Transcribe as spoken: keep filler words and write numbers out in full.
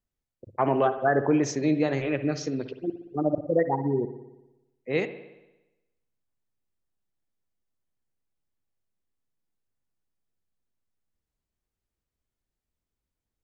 سبحان الله، بعد كل السنين دي انا هنا في نفس المكان وانا بتفرج عليه. ايه.